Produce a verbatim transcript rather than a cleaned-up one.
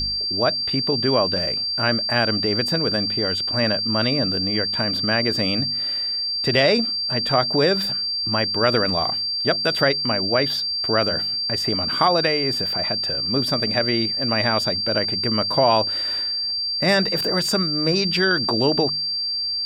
What People Do All Day. I'm Adam Davidson with N P R's Planet Money and the New York Times Magazine. Today, I talk with my brother-in-law. Yep, that's right, my wife's brother. I see him on holidays. If I had to move something heavy in my house, I bet I could give him a call. And if there was some major global